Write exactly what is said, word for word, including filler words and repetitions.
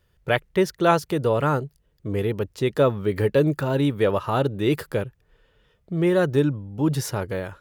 Practice class के दौरान मेरे बच्चे का विघटनकारी व्यवहार देखकर मेरा दिल बुझ सा गया।